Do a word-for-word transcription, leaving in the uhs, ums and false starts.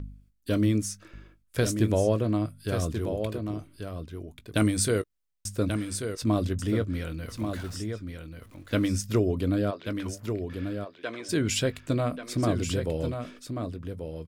Jag minns festivalerna jag, minns jag, festivalerna aldrig, åkte jag aldrig åkte på. Jag minns ögonen jag minns ögonen som aldrig blev mer än ögonkast. Som aldrig blev mer än ögonkast. Jag minns drogerna jag aldrig jag minns drogerna jag aldrig. Jag minns ursäkterna jag minns som aldrig blev av som aldrig blev av.